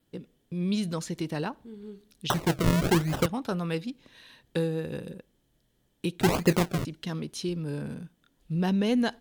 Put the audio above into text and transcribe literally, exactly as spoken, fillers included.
mise dans cet état-là. Mmh. J'ai fait plein de choses différentes hein, dans ma vie. Euh, et que c'était pas possible qu'un métier me, m'amène